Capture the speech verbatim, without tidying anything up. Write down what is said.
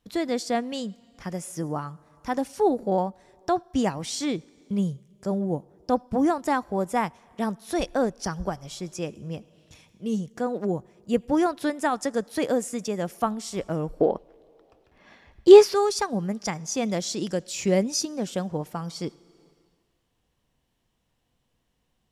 罪的生命，他的死亡，他的复活，都表示你跟我都不用再活在让罪恶掌管的世界里面，你跟我也不用遵照这个罪恶世界的方式而活。耶稣向我们展现的是一个全新的生活方式。